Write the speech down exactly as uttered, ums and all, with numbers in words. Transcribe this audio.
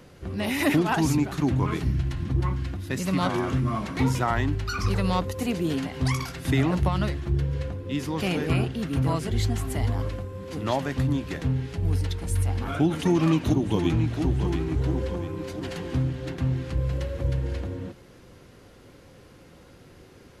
Kulturni krugovi. Festivali. Dizajn. Idemo op tribine. Film. Da ponovim. Izložbe. T V i video. Pozorišna scena. Nove knjige. Muzička scena. Kulturni krugovi.